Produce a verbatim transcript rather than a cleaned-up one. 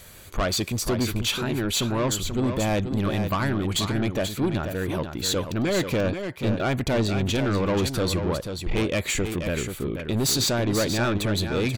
price. It can still price. be from China be or somewhere else with really, really bad, really you know, bad, environment, which is going to make that food not very healthy. So in America, America in advertising in general, it always tells you what? Pay extra for better food. In this society right now, in terms of eggs,